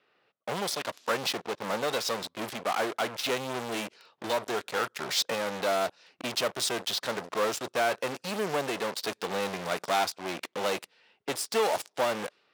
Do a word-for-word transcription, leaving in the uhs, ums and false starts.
almost like a friendship with them. I know that sounds goofy, but I, I genuinely love their characters, and uh, each episode just kind of grows with that. And even when they don't stick the landing, like last week, like it's still a fun